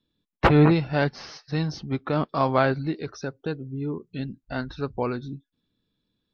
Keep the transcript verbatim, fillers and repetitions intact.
Theory has since become a widely accepted view in anthropology.